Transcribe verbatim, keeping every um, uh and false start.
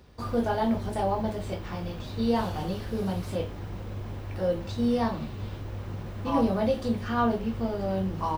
คือตอนแรกหนูเข้าใจว่ามันจะเสร็จภายในเที่ยงแต่นี่คือมันเสร็จเกินเที่ยงนี่หนูยังไม่ได้กินข้าวเลยพี่เฟิร์น